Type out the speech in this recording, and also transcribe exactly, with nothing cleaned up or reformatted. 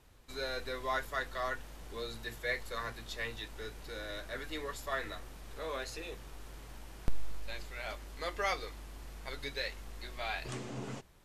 The, the Wi-Fi card was defect, so I had to change it, but uh, everything works fine now. Oh, I see. Thanks for the help. No problem. Have a good day. Goodbye.